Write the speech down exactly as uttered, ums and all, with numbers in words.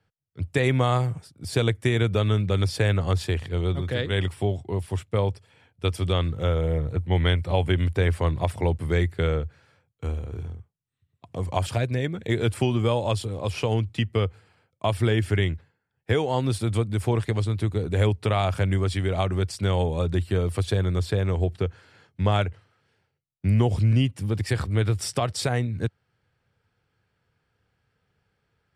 een thema selecteren dan een, dan een scène aan zich. We hebben okay. redelijk voor, uh, voorspeld dat we dan uh, het moment alweer meteen van afgelopen week uh, uh, afscheid nemen. Het voelde wel als, als zo'n type aflevering heel anders. De vorige keer was het natuurlijk heel traag en nu was hij weer ouderwets snel, uh, dat je van scène naar scène hopte. Maar nog niet, wat ik zeg, met het start zijn.